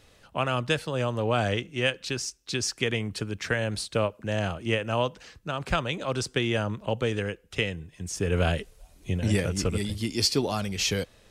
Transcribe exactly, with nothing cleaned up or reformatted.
Oh, no, I'm definitely on the way. Yeah, just just getting to the tram stop now. Yeah, no, I'll, no, I'm coming. I'll just be um, I'll be there at ten instead of eight. You know, yeah, that sort of thing. You're still ironing a shirt.